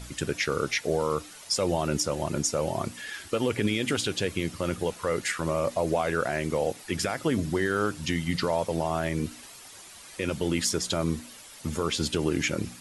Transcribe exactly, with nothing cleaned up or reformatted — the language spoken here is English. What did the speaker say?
to the church, or so on and so on and so on. But look, in the interest of taking a clinical approach from a, a wider angle, exactly where do you draw the line in a belief system versus delusion?